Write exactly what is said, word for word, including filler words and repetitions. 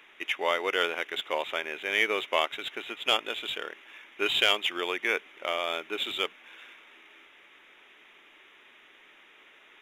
H Y, whatever the heck his call sign is, any of those boxes, because it's not necessary. This sounds really good. Uh, this is a